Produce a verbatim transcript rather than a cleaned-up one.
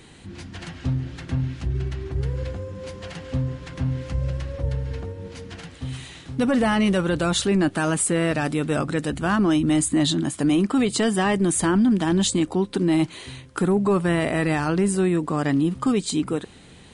Dobar dan i dobrodošli na talase Radio Beograda dva. Moje ime je Snežana Stamenković, a zajedno sa mnom današnje kulturne krugove realizuju Goran Ivković, Igor